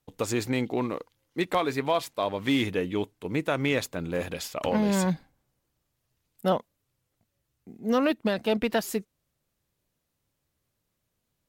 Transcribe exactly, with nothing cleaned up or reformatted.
Mutta siis niin kuin, mikä olisi vastaava viihdejuttu? Mitä miesten lehdessä olisi? Mm. No, no nyt melkein pitäisi sit